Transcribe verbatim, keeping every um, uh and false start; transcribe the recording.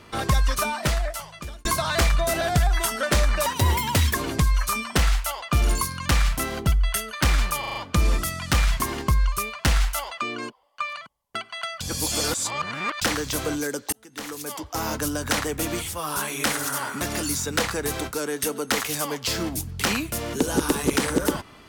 जब लड़कों के दिलों में तू आग लगा दे बेबी फायर, नकली से न करे तू करे जब देखे हमें झूठी लायर।